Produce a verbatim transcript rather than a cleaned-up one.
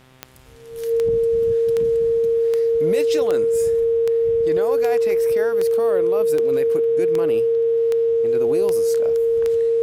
Michelin's. You know, a guy takes care of his car and loves it when they put good money into the wheels of stuff.